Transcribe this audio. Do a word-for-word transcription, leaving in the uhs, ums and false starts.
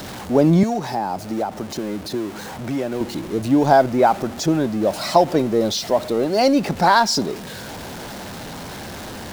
When you have the opportunity to be an Uki, if you have the opportunity of helping the instructor in any capacity,